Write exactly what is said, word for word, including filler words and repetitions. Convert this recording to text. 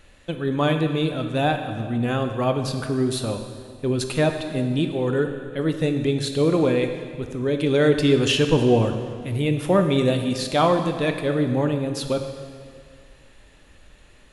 It reminded me of that of the renowned Robinson Crusoe. It was kept in neat order, everything being stowed away with the regularity of a ship of war, and he informed me that he scoured the deck every morning and swept